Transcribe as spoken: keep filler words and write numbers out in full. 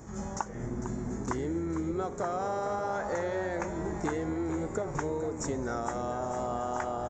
Tim maka eng tim ka hu china